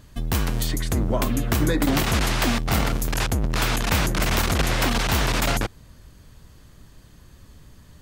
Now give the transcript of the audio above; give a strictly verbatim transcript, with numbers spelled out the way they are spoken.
sixty-one. You may be...